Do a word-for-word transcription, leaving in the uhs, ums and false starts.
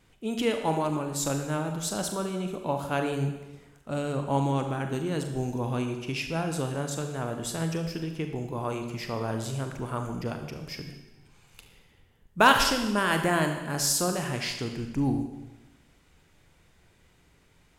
این که آمار مال سال نود و سه است مال اینه که آخرین آمار برداری از بنگاه‌های کشور ظاهرا سال نود و سه انجام شده که بنگاه‌های کشاورزی هم تو همونجا انجام شده. بخش معدن از سال هشتاد و دو